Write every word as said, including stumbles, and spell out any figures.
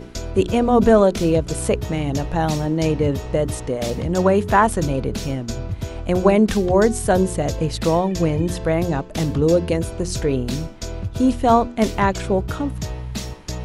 The immobility of the sick man upon a native bedstead in a way fascinated him, and when towards sunset a strong wind sprang up and blew against the stream, he felt an actual comfort